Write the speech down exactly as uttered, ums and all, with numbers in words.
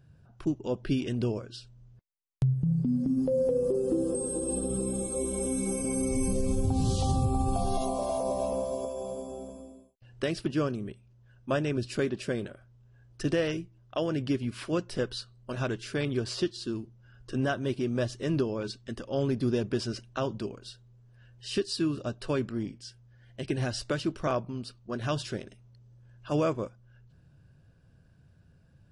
poop or pee indoors. Thanks for joining me. My name is Trey the Trainer. Today, I want to give you four tips on how to train your Shih Tzu to not make a mess indoors and to only do their business outdoors. Shih Tzus are toy breeds and can have special problems when house training. However,